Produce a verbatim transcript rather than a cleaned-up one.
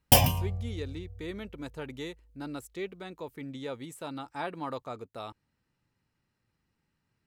ಸ್ವಿಗ್ಗಿಯಲ್ಲಿ payment ಮೆಥಡ್ಗೆ ನನ್ನ state bank of India ವೀಸಾನ add ಮಾಡೋಕ್ಕಾಗುತ್ತಾ?